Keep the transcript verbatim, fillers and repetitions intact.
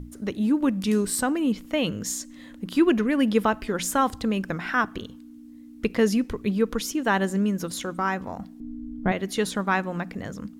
that you would do so many things, like you would really give up yourself to make them happy, because you you perceive that as a means of survival, right? It's your survival mechanism.